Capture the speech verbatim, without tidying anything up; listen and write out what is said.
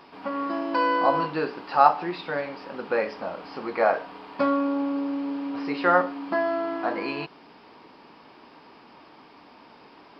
All I'm going to do is the top three strings and the bass note. So we got a C sharp, an E,